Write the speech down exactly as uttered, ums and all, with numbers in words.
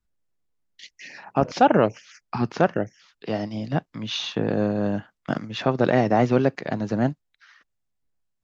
هتصرف هتصرف يعني، لا مش آه، مش هفضل قاعد. عايز اقول لك انا زمان